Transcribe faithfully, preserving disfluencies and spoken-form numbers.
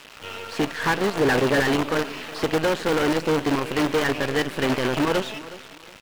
Sid Harris, de la brigada Lincoln, se quedó solo en este último frente al perder frente a los moros